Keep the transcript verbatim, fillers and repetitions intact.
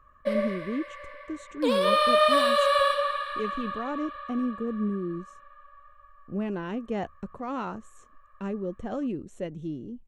When he reached the stream, it asked if he brought it any good news. "When I get across, I will tell you," said he.